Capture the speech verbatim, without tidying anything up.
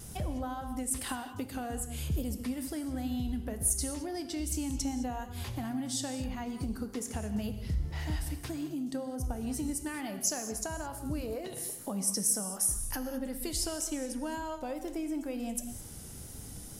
I love this cut because it is beautifully lean but still really juicy and tender, and I'm going to show you how you can cook this cut of meat perfectly indoors by using this marinade. So we start off with oyster sauce, a little bit of fish sauce here as well. Both of these ingredients